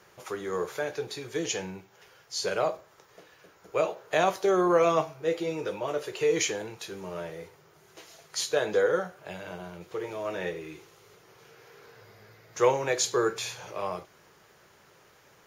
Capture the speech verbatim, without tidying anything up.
for your Phantom two Vision setup. Well, after uh, making the modification to my extender and putting on a Drone Expert uh,